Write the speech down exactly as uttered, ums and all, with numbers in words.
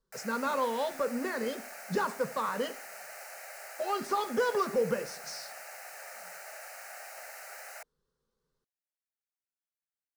Now, not all, but many justified it on some biblical basis.